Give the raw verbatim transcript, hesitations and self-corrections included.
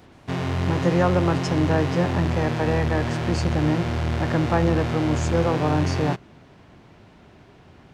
Material de marxandatge en què aparega explícitament la campanya de promoció del valencià.